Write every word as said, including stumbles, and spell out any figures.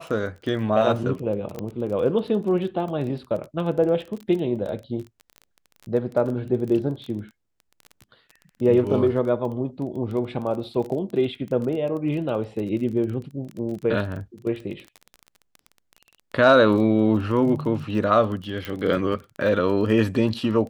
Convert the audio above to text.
Que Cara, massa. muito legal, muito legal. Eu não sei por onde tá mais isso, cara. Na verdade, eu acho que eu tenho ainda aqui. Deve estar nos meus D V Ds antigos. E aí eu também Boa. jogava muito um jogo chamado Socon três, que também era original esse aí. Ele veio junto com o Play- Aham. o PlayStation. Cara, o jogo que eu virava o dia jogando era o Resident Evil